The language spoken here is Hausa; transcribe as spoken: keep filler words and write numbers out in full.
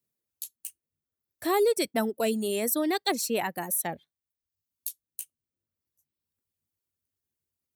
Khalidu Ɗanƙwai ne ya zo na ƙarshe a gasar.